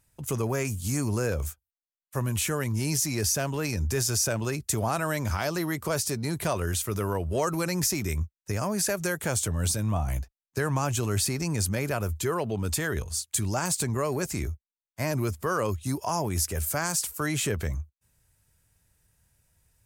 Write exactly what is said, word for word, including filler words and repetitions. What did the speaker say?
for the way you live. From ensuring easy assembly and disassembly to honoring highly requested new colors for their award-winning seating, they always have their customers in mind. Their modular seating is made out of durable materials to last and grow with you. And with Burrow, you always get fast, free shipping.